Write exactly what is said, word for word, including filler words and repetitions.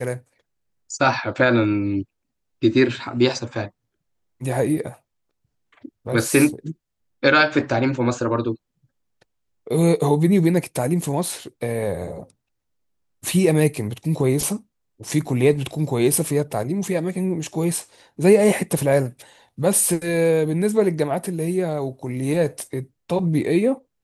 كلام. صح فعلا. كتير بيحصل فعلا. دي حقيقة. بس بس انت ايه رايك في التعليم في مصر برضو؟ آه، هو بيني وبينك التعليم في مصر آه، في اماكن بتكون كويسه، وفي كليات بتكون كويسه فيها التعليم، وفي اماكن مش كويسه زي اي حته في العالم. بس آه، بالنسبه للجامعات اللي هي والكليات التطبيقيه